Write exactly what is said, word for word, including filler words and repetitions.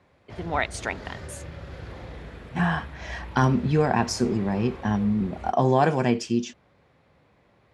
the more it strengthens. Yeah, um, you are absolutely right. Um, a lot of what I teach